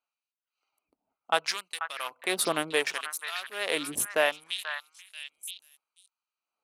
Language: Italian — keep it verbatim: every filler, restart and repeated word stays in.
Aggiunte barocche sono invece le statue e gli stemmi